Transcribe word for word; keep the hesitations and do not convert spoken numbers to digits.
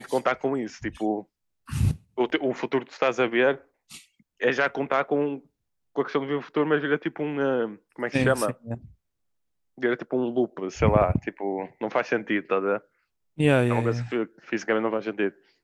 contar com isso. Tipo, o, te, o futuro que tu estás a ver é já contar com, com a questão de ver o futuro, mas vira tipo um... Uh, como é que sim, se chama? Sim, é. Vira tipo um loop, sei lá. Tipo, não faz sentido, tá a ver? Yeah, yeah, é uma coisa yeah. que fisicamente não faz sentido.